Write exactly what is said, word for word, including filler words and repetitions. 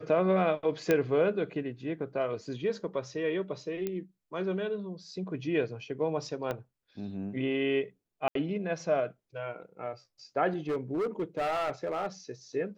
estava observando aquele dia que eu estava, esses dias que eu passei aí, eu passei mais ou menos uns cinco dias, não chegou uma semana. Uhum. E aí nessa, na a cidade de Hamburgo tá, sei lá, sessenta